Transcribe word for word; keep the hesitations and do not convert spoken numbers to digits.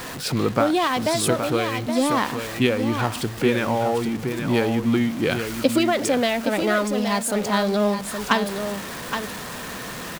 some of the back. Well, yeah, I bet. Stop playing. Yeah, yeah. yeah, you'd have to bin it all. You'd bin it all. Yeah, you'd loot. Yeah. If we went to America right now and we had some Tylenol, I would.